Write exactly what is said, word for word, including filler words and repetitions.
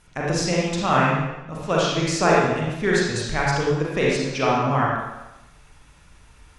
At the same time, a flush of excitement and fierceness passed over the face of John Mark.